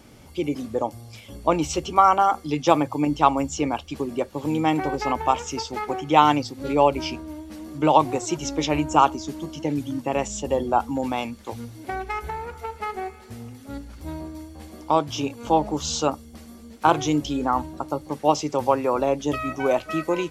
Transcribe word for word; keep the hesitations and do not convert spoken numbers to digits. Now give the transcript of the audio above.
Piede Libero. Ogni settimana leggiamo e commentiamo insieme articoli di approfondimento che sono apparsi su quotidiani, su periodici, blog, siti specializzati su tutti i temi di interesse del momento. Oggi focus Argentina. A tal proposito voglio leggervi due articoli